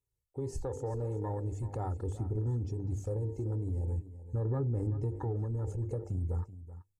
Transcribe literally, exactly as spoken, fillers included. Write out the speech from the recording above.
Questo fonema unificato si pronuncia in differenti maniere, normalmente come una fricativa.